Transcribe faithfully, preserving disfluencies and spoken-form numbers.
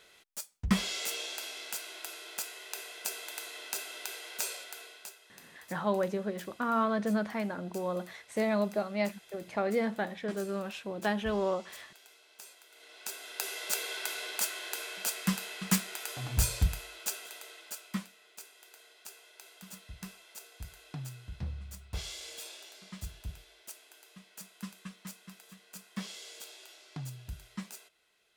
然后我就会说啊，那真的太难过了。虽然我表面上有条件反射的这么说，但是我